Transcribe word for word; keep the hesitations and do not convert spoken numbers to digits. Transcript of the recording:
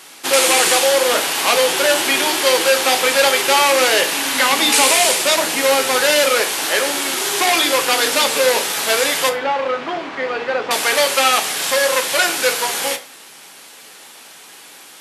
El marcador a los tres minutos de esta primera mitad. Camisa dos, Sergio Almaguer, en un sólido cabezazo. Federico Aguilar nunca iba a llegar a esa pelota. Sorprende el conjunto.